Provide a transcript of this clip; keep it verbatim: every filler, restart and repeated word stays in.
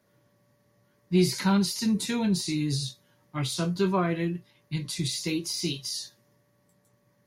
These constituencies are subdivided into state seats.